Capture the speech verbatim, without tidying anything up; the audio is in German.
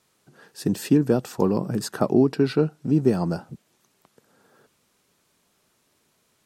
sind viel wertvoller als chaotische wie Wärme.